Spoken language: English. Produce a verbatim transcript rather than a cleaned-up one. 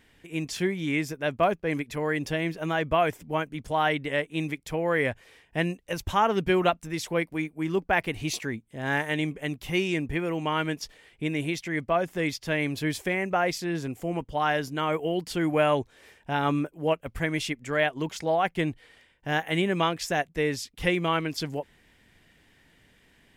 in two years that they've both been Victorian teams and they both won't be played uh, in Victoria. And as part of the build-up to this week, we we look back at history uh, and in, and key and pivotal moments in the history of both these teams, whose fan bases and former players know all too well um, what a premiership drought looks like. And uh, and in amongst that, there's key moments of what